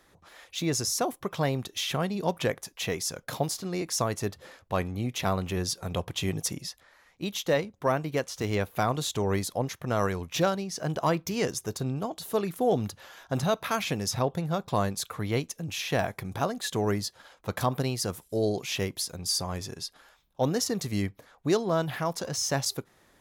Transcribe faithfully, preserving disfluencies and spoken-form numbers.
She is a self-proclaimed shiny object chaser, constantly excited by new challenges and opportunities. Each day, Brandy gets to hear founder stories, entrepreneurial journeys, and ideas that are not fully formed, and her passion is helping her clients create and share compelling stories for companies of all shapes and sizes. On this interview, we'll learn how to assess for